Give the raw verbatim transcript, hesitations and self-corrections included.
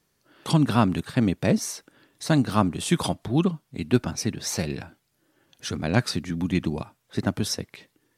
trente grammes de crème épaisse, cinq grammes de sucre en poudre et deux pincées de sel. Je malaxe du bout des doigts, c'est un peu sec.